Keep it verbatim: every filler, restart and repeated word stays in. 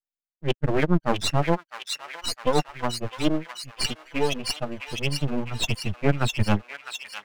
El problema causado se produjo cuando Perú insistió en el establecimiento de una asociación nacional.